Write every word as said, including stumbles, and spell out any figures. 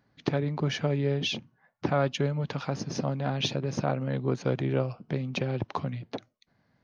بزرگترین گشایش، توجه متخصصان ارشد سرمایه‌گذاری را به این جلب کنید